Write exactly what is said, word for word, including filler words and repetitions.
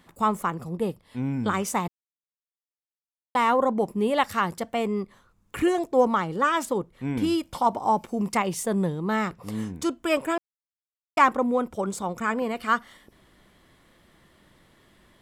ความฝันของเด็กหลายแสนแล้วระบบนี้แหละค่ะจะเป็นเครื่องตัวใหม่ล่าสุดที่ทปอ.ภูมิใจเสนอมากจุดเปลี่ยนครั้งการประมวลผลสองครั้งเนี่ยนะคะ